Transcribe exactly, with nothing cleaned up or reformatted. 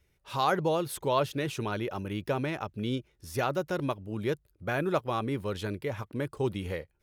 Hard ball squash نے شمالی امریکا میں اپنی زیادہ تر مقبولیت بین الاقوامی ورژن کے حق میں کھو دی ہے۔